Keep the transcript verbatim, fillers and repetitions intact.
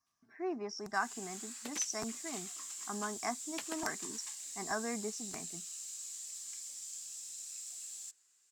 Previously documented this same trend among ethnic minorities and other disadvantaged